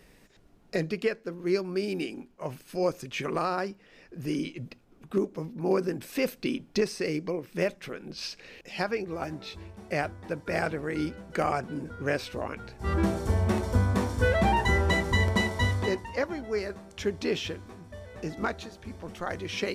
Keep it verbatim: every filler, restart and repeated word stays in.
And to get the real meaning of Fourth of July, the group of more than fifty disabled veterans having lunch at the Battery Garden restaurant. And everywhere tradition, as much as people try to shake